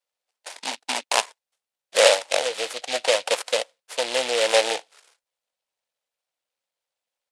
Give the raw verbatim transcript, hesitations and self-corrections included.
Joo, halusin sit mukaan, koska sun nimi on ollut